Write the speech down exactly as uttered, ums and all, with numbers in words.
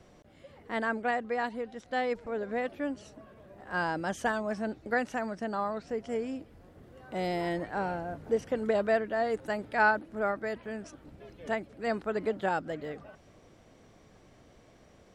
And I'm glad to be out here to stay for the veterans. Uh, my son was in, grandson was in R O C T, and uh, this couldn't be a better day. Thank God for our veterans. Thank them for the good job they do.